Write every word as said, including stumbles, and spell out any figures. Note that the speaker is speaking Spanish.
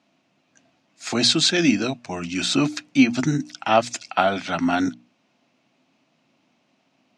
Fue sucedido por Yusuf ibn Abd al-Rahman.